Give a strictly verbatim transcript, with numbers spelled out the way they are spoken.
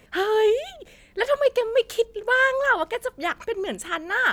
เฮ้ยแล้วทำไมแกไม่คิดบ้างล่ะว่าแกจะอยากเป็นเหมือนฉันน่ะ